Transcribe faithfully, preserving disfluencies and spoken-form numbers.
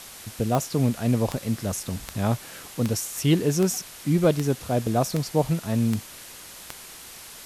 Belastung und eine Woche Entlastung. Ja? Und das Ziel ist es, über diese drei Belastungswochen einen